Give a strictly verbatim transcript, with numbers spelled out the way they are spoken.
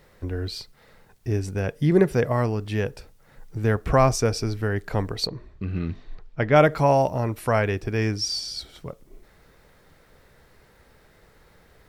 is that even if they are legit, their process is very cumbersome. Mm-hmm. I got a call on Friday. Today's what?